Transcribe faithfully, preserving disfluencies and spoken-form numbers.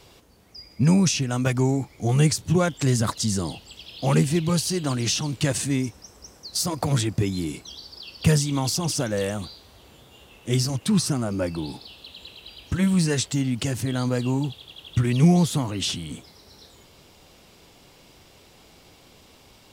Nous, chez Limbago, on exploite les artisans. On les fait bosser dans les champs de café, sans congé payé, quasiment sans salaire, et ils ont tous un Limbago. Plus vous achetez du café Limbago, plus nous on s'enrichit.